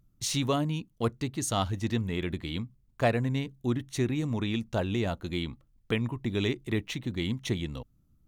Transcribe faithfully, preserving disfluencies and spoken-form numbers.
ശിവാനി ഒറ്റയ്ക്ക് സാഹചര്യം നേരിടുകയും കരണിനെ ഒരു ചെറിയ മുറിയിൽ തള്ളിയാക്കുകയും പെൺകുട്ടികളെ രക്ഷിക്കുകയും ചെയ്യുന്നു.